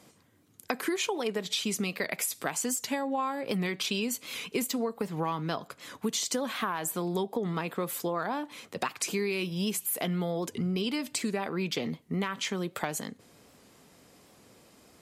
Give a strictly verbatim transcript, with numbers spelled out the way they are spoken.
A crucial way that a cheesemaker expresses terroir in their cheese is to work with raw milk, which still has the local microflora, the bacteria, yeasts, and mold native to that region naturally present.